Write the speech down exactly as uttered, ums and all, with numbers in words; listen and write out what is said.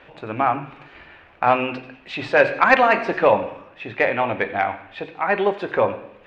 to the man, and she says, I'd like to come. She's getting on a bit now. She said, I'd love to come.